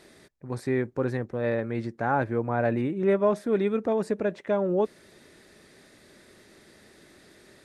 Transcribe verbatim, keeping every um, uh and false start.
Você, por exemplo, é meditar, ver o mar ali e levar o seu livro para você praticar um outro